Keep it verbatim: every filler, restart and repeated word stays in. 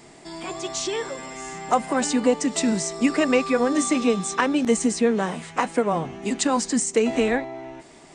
Get to choose. Of course you get to choose. You can make your own decisions. I mean, this is your life. After all, you chose to stay there.